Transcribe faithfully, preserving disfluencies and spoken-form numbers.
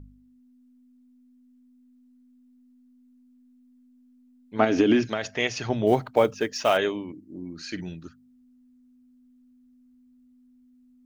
Mas eles, mas tem esse rumor que pode ser que saia o, o segundo.